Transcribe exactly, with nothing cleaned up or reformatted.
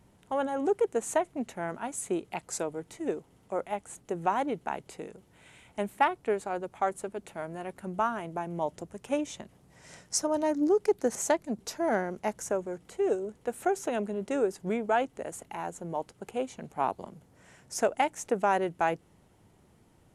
Well, when I look at the second term, I see x over two, or x divided by two. And factors are the parts of a term that are combined by multiplication. So when I look at the second term, x over two, the first thing I'm going to do is rewrite this as a multiplication problem. So x divided by